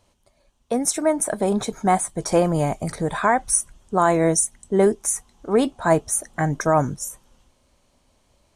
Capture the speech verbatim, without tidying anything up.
Instruments of ancient Mesopotamia include harps, lyres, lutes, reed pipes and drums.